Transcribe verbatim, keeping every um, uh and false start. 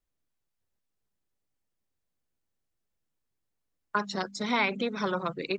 আচ্ছা আচ্ছা, হ্যাঁ এটাই ভালো হবে।